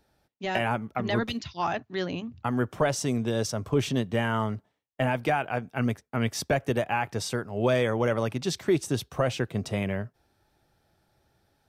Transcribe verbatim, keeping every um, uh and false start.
Yeah, and I'm, I'm I've never been taught, really. I'm repressing this. I'm pushing it down. And I've got, I'm, I'm, I'm expected to act a certain way or whatever. Like, it just creates this pressure container.